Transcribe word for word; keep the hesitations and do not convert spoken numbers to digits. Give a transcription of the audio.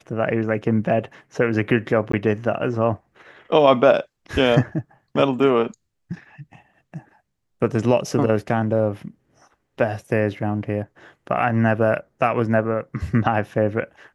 after that he was like in bed. So it was a good job we did that as well. Oh, I bet. Yeah, that'll do it. But there's lots of those kind of birthdays around here. But I never, that was never my favorite.